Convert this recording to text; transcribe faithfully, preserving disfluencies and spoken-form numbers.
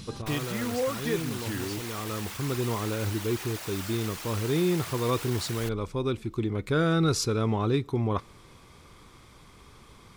وتعالى اللهم صل على محمد وعلى أهل بيته الطيبين الطاهرين. حضرات المستمعين الأفاضل في كل مكان، السلام عليكم ورحمة الله